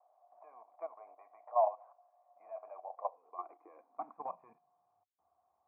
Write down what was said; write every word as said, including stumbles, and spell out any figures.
do, do ring me because you never know what problems might occur. Thanks for watching.